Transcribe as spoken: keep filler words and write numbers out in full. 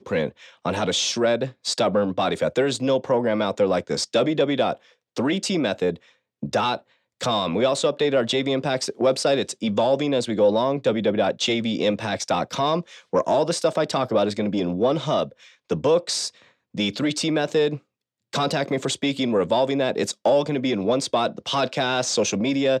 print on how to shred stubborn body fat. There is no program out there like this. w w w dot three t method dot com. We also updated our J V Impacts website. It's evolving as we go along. w w w dot j v impacts dot com, where all the stuff I talk about is going to be in one hub. The books, the three T method, contact me for speaking. We're evolving that. It's all going to be in one spot. The podcast, social media.